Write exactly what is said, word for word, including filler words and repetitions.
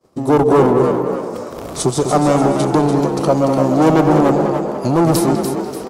góorgóorlu su si amee lu ci dëng nit xamal na yéene bu moom mu ngi fi